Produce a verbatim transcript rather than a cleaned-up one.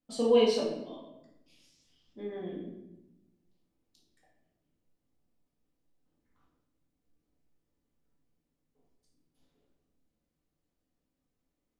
是为什么？嗯